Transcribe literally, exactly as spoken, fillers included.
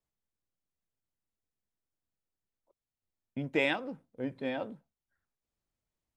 Entendo, eu entendo.